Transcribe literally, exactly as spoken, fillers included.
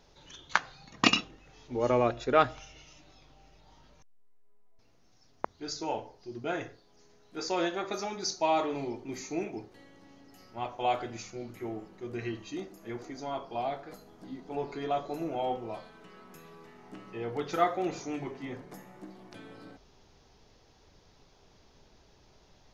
Bora lá tirar? Pessoal, tudo bem? Pessoal, a gente vai fazer um disparo no, no chumbo. Uma placa de chumbo que eu, que eu derreti. Aí eu fiz uma placa e coloquei lá como um alvo lá. É, eu vou tirar com o chumbo aqui.